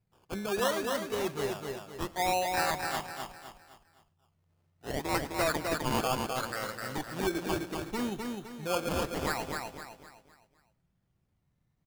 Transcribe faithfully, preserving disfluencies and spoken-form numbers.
In the words of Gabriel, we all have although it's starting to come on to her, it's really to prove more than nothing else.